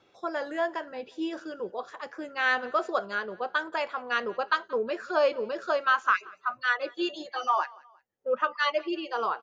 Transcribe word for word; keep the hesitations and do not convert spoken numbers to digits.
คนละเรื่องกันไหมพี่ คือหนูก็ ค คืองานมันก็ส่วนงาน หนูก็ตั้งใจทำงาน หนูก็ตั้ง หนูไม่เคย หนูไม่เคยมาสาย หนูทำงานให้พี่ดีตลอด หนูทำงานให้พี่ดีตลอด